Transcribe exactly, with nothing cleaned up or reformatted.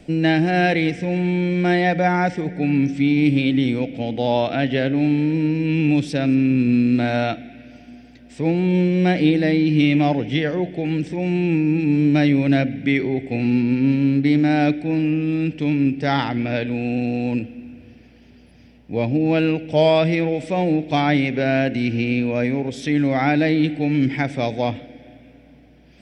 النهار ثم يبعثكم فيه ليقضى أجل مسمى ثم إليه مرجعكم ثم ينبئكم بما كنتم تعملون وهو القاهر فوق عباده ويرسل عليكم حفظه